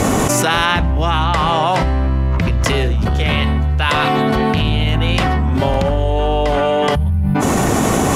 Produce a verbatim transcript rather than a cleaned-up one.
sidewalk until you can't stop anymore.